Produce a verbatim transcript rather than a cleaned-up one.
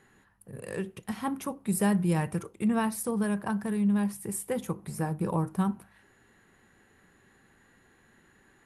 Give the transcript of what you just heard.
E, Hem çok güzel bir yerdir. Üniversite olarak Ankara Üniversitesi de çok güzel bir ortam.